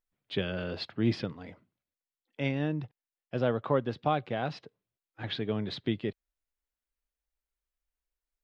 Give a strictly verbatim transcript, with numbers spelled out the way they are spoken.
just recently. And as I record this podcast, I'm actually going to speak it